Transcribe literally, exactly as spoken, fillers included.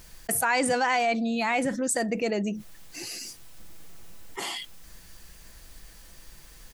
بس عايزة بقى، يعني عايزة فلوس قد كده دي.